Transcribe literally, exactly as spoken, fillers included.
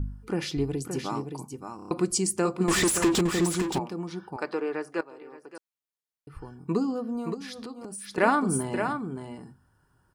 прошли в раздевалку. Прошли в раздевалку. По пути столкнувшись с каким-то мужиком, мужиком, который разговаривал по телефону. Было в нем Было что-то странное. странное.